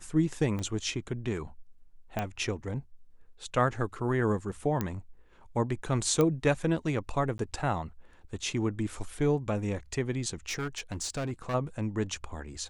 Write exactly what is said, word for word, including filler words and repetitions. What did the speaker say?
three things which she could do: have children, start her career of reforming, or become so definitely a part of the town that she would be fulfilled by the activities of church and study club and bridge parties.